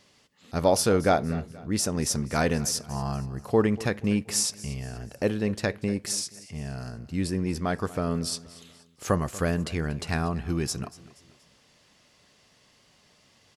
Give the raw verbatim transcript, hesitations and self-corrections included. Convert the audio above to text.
I've also gotten recently some guidance on recording techniques and editing techniques and using these microphones from a friend here in town who is an